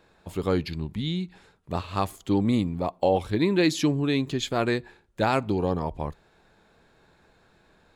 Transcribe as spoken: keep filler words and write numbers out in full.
آفریقای جنوبی و هفتمین و آخرین رئیس جمهور این کشور در دوران آپارتاید.